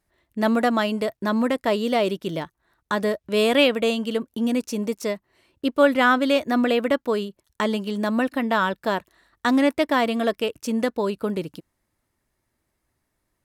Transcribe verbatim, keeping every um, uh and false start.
നമ്മുടെ മൈൻഡ് നമ്മുടെ കയ്യിലായിരിക്കില്ല. അത് വേറെ എവിടെയെങ്കിലും ഇങ്ങനെ ചിന്തിച്ച് ഇപ്പോൾ രാവിലെ നമ്മൾ എവിടെ പോയി അല്ലെങ്കിൽ നമ്മൾ കണ്ട ആൾക്കാർ അങ്ങനത്തെ കാര്യങ്ങളൊക്കെ ചിന്ത പോയിക്കൊണ്ടിരിക്കും.